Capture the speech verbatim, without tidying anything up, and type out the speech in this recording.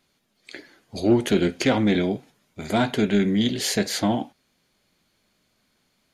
Route de Kermélo, vingt-deux mille sept cents.